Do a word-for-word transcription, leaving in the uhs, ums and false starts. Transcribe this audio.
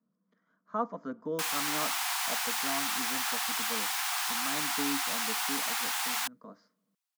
Half of the gold coming out of the ground isn't profitable, in mine based on the true extraction cost.